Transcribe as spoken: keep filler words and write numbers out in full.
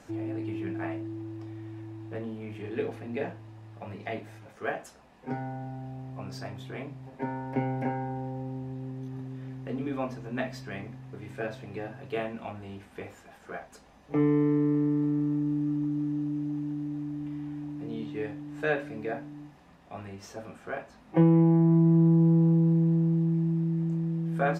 Okay, that gives you an A. Then you use your little finger on the eighth fret on the same string. Then you move on to the next string with your first finger again on the fifth fret. Then you use your third finger on the seventh fret. First